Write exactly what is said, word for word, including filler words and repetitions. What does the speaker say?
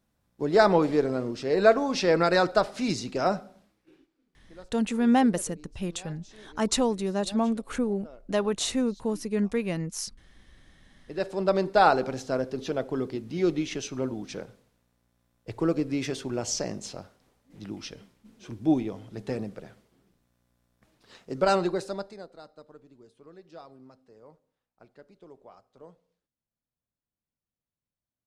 Vogliamo vivere nella luce, e la luce è una realtà fisica. Don't you remember, said the patron, I told you that among the crew there were two Corsican brigands. Ed è fondamentale prestare attenzione a quello che Dio dice sulla luce e quello che dice sull'assenza di luce, sul buio, le tenebre. E il brano di questa mattina tratta proprio di questo. Lo leggiamo in Matteo, al capitolo quattro.